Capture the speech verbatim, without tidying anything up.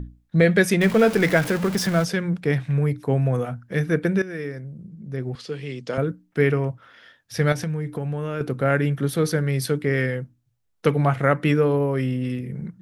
Me empeciné con la Telecaster porque se me hace que es muy cómoda. Es, depende de, de gustos y tal, pero se me hace muy cómoda de tocar. Incluso se me hizo que toco más rápido y